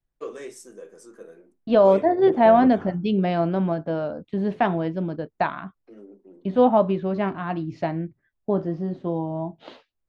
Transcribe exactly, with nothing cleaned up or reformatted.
有类似的，可是可能有，规模但是台湾的肯定没有那么的，就是范围这么的大。嗯嗯你说好比说像阿里山，或者是说